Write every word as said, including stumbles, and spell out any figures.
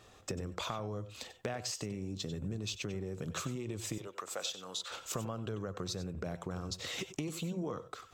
and empower backstage and administrative and creative theater professionals from underrepresented backgrounds. If you work